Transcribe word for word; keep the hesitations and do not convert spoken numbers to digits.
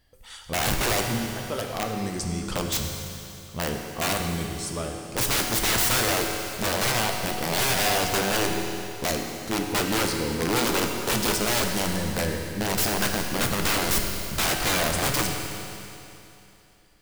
Like, I feel like, I feel like all them niggas need coaching. Like, all them niggas, like, it's like, it's like, like, you know, I had been made, like, three, four years ago, but really, they, they just love getting that bad. You know what I'm saying? They can, they can just bypass. I just,